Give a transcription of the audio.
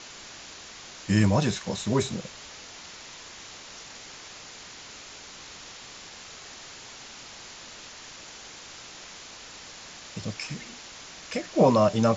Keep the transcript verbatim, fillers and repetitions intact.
えー、マジですか？すごいっすね。えっと、け、結構な田